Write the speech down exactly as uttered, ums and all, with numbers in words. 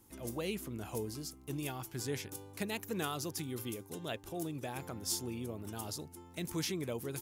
away from the hoses in the off position. Connect the nozzle to your vehicle by pulling back on the sleeve on the nozzle and pushing it over the